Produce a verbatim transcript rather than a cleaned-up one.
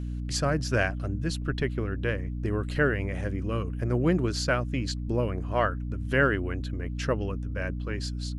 Besides that, on this particular day, they were carrying a heavy load, and the wind was southeast blowing hard, the very wind to make trouble at the bad places.